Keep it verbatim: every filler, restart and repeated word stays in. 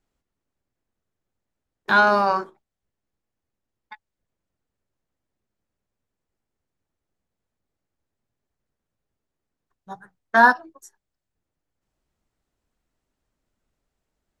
اه. بالظبط.